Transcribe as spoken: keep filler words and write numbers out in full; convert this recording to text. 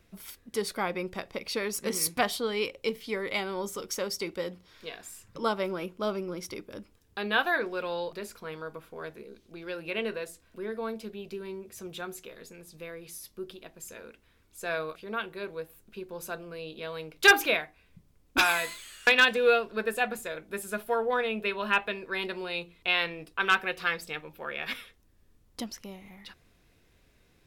describing pet pictures, mm-hmm. especially if your animals look so stupid. Yes. Lovingly, lovingly stupid. Another little disclaimer before the, we really get into this, we're going to be doing some jump scares in this very spooky episode. So if you're not good with people suddenly yelling, jump scare, uh, might not do it with this episode. This is a forewarning. They will happen randomly, and I'm not going to timestamp them for you. Jump scare. Jump.